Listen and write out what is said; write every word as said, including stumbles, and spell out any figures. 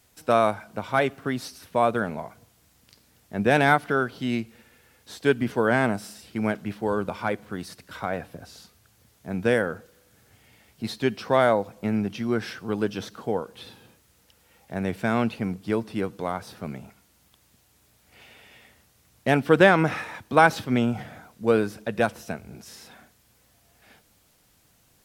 the, the high priest's father-in-law. And then after he stood before Annas, he went before the high priest Caiaphas. And there he stood trial in the Jewish religious court, and they found him guilty of blasphemy. And for them, blasphemy was a death sentence.